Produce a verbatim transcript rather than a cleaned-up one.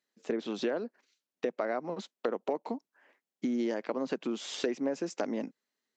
servicio social, te pagamos, pero poco, y acabándose tus seis meses también